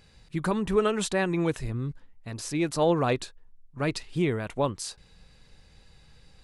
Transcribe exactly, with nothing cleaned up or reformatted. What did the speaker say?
You come to an understanding with him, and see it's all right, right here at once.